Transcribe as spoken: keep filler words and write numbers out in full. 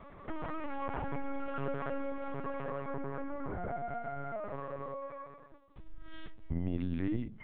Milli